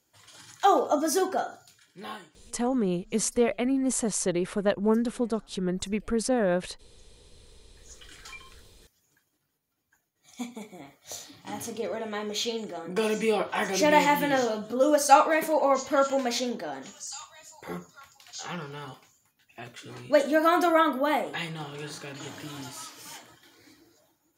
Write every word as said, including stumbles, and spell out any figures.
Oh, a bazooka. Nice. Tell me, is there any necessity for that wonderful document to be preserved? I have to get rid of my machine gun. Gotta be our, I gotta Should I have a blue assault rifle or a purple machine gun? Pur I don't know, actually. Wait, you're going the wrong way. I know, I just gotta get these.